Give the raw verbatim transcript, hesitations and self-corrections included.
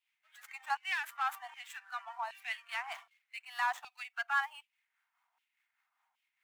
जिसके चलते आसपास दहशत का माहौल फैल गया है, लेकिन लाश का कोई पता नहीं।